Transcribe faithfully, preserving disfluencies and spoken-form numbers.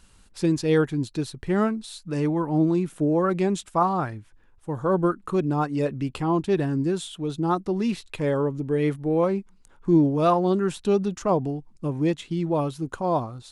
Since Ayrton's disappearance, they were only four against five, for Herbert could not yet be counted, and this was not the least care of the brave boy, who well understood the trouble of which he was the cause.